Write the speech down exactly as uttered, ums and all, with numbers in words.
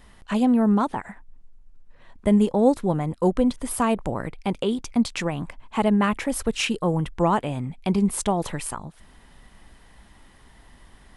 I am your mother." Then the old woman opened the sideboard and ate and drank, had a mattress which she owned brought in, and installed herself.